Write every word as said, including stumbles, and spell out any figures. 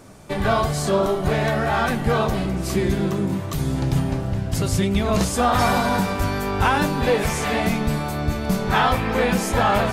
And also where I'm going to. So sing your song, I'm listening, out where stars